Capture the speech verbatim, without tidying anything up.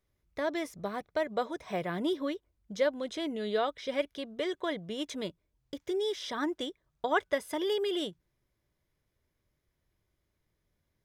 तब इस बात पर बहुत हैरानी हुई जब मुझे न्यूयॉर्क शहर के बिलकुल बीच में इतनी शांति और तसल्ली मिली।